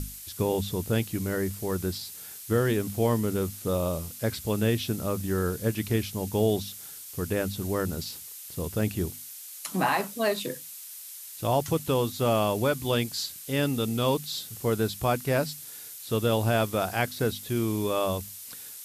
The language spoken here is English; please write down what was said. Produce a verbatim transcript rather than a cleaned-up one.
Goals. So thank you, Mary, for this very informative uh, explanation of your educational goals for dance awareness. So thank you. My pleasure. So I'll put those uh, web links in the notes for this podcast, so they'll have uh, access to uh,